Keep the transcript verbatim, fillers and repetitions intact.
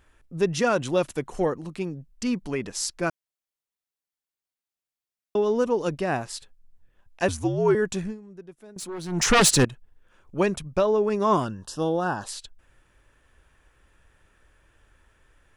The judge left the court looking deeply disgusted, though a little aghast, as the lawyer to whom the defense was entrusted went bellowing on to the last.